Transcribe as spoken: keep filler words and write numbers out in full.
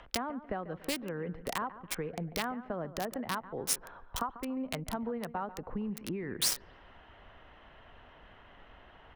Down fell the fiddler into the apple tree, and down fell a dozen apples, popping and tumbling about the queen's ears.